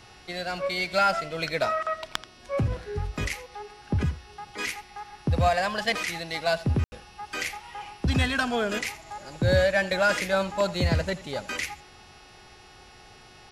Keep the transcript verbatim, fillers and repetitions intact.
ഇത് നമുക്ക് ഈ ഗ്ലാസിൻ്റെ ഉള്ളിൽ ഇടാം. ഇതുപോലെ നമ്മൾ സെറ്റ് ചെയ്തിട്ടുണ്ട് ഈ ഗ്ലാസ്. പുതിനയിലിടാൻ പോവുകയാണ്. നമുക്ക് രണ്ട് ഗ്ലാസ്സിലും പുതിനയില സെറ്റ് ചെയ്യാം.